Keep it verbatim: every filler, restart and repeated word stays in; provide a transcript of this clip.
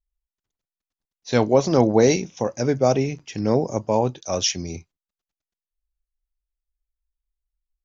There wasn't a way for everybody to know about alchemy.